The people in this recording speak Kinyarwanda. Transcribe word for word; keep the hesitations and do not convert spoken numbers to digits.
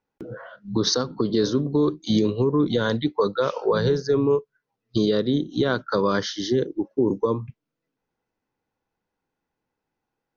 Gusa kugeza ubwo iyi nkuru yandikwaga uwahezemo ntiyari yakabashije gukurwamo